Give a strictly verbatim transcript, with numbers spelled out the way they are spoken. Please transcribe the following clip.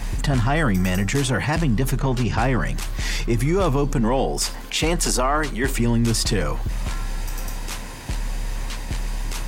Ton hiring managers are having difficulty hiring. If you have open roles, chances are you're feeling this too.